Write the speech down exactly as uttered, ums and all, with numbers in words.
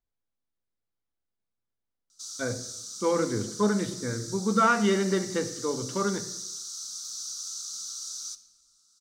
Evet. Doğru diyoruz. Torun istiyorum. Bu, bu daha yerinde bir tespit oldu. Torun